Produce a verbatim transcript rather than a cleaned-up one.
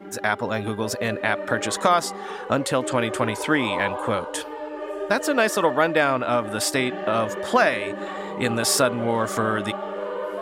Apple and Google's in-app purchase costs until twenty twenty-three, end quote. That's a nice little rundown of the state of play in this sudden war for the